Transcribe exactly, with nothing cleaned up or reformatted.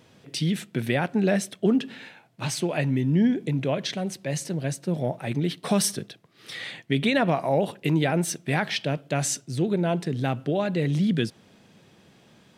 tief bewerten lässt und was so ein Menü in Deutschlands bestem Restaurant eigentlich kostet. Wir gehen aber auch in Jans Werkstatt, das sogenannte Labor der Liebe.